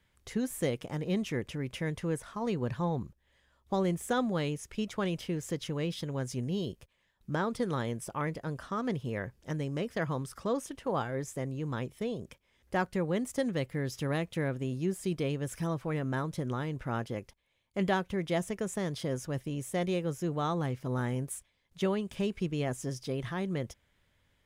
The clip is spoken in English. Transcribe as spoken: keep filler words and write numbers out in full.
too sick and injured to return to his Hollywood home. While in some ways P twenty-two's situation was unique, mountain lions aren't uncommon here, and they make their homes closer to ours than you might think. Doctor Winston Vickers, director of the U C Davis California Mountain Lion Project, and Doctor Jessica Sanchez with the San Diego Zoo Wildlife Alliance joined K P B S's Jade Heidman.